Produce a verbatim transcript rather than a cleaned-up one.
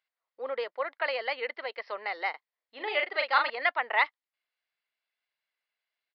உன்னுடைய பொருட்களை எல்லாம் எடுத்து வைக்க சொன்னேன்ல, இன்னும் எடுத்து வைக்காம என்ன பண்ற?